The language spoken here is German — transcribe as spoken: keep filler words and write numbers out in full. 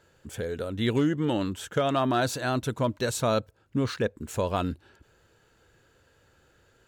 Feldern. Die Rüben- und Körnermaisernte kommt deshalb nur schleppend voran.